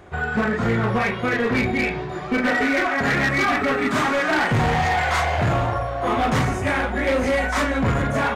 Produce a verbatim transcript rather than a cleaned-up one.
Trying to stay away for the weekend. Look up the air and I got even go be power life. All my bitches got real hair, chillin' with the top